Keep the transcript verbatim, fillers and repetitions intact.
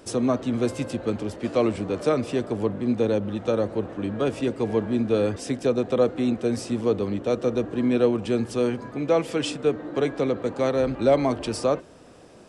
Semnat investiții pentru Spitalul Județean, fie că vorbim de reabilitarea corpului B, fie că vorbim de secția de terapie intensivă, de unitatea de primire urgență, cum de altfel și de proiectele pe care le-am accesat.